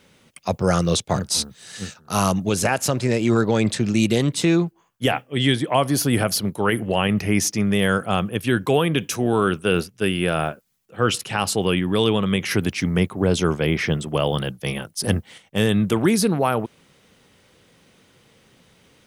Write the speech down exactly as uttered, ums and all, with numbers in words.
up around those parts. Mm-hmm. Mm-hmm. Um, was that something that you were going to lead into? Yeah, you, obviously you have some great wine tasting there. Um, if you're going to tour the the uh, Hearst Castle, though, you really want to make sure that you make reservations well in advance. And and the reason why